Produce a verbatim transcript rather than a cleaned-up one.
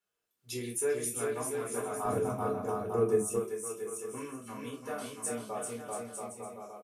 Ĝi ricevis la nomon de la marbordo de Zim, nun nomita Zimbabvo.